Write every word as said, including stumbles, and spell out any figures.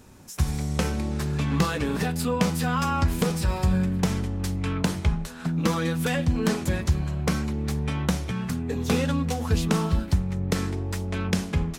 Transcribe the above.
Meine Retro Tag für Tag, neue Welten entdecken, in jedem Buch ich mag.